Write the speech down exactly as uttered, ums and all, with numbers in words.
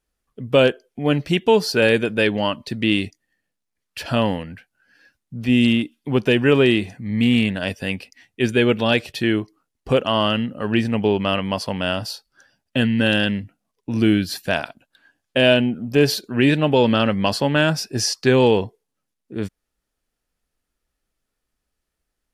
But when people say that they want to be toned, the what they really mean, I think, is they would like to put on a reasonable amount of muscle mass and then lose fat. And this reasonable amount of muscle mass is still